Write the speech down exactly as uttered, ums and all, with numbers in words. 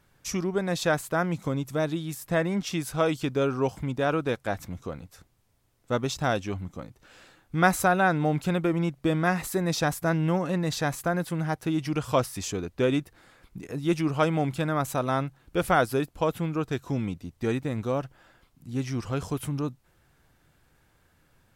شروع به نشستن میکنید و ریزترین چیزهایی که داره رخ میده رو دقت میکنید و بهش توجه میکنید. مثلا ممکنه ببینید به محض نشستن نوع نشستنتون حتی یه جور خاصی شده. دارید یه جورهای ممکنه مثلا به فرض دارید پاتون رو تکون میدید، دارید انگار یه جورهای خودتون رو